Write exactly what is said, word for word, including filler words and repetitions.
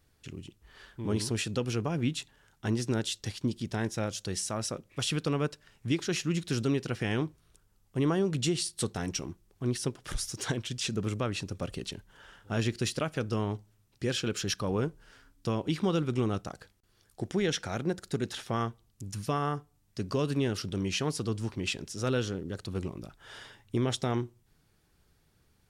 ludzi. Bo mm. oni chcą się dobrze bawić, a nie znać techniki tańca, czy to jest salsa. Właściwie to nawet większość ludzi, którzy do mnie trafiają, oni mają gdzieś co tańczą. Oni chcą po prostu tańczyć i się dobrze bawić na tym parkiecie. A jeżeli ktoś trafia do pierwszej lepszej szkoły, to ich model wygląda tak. Kupujesz karnet, który trwa dwa tygodnie, na przykład do miesiąca, do dwóch miesięcy. Zależy, jak to wygląda. I masz tam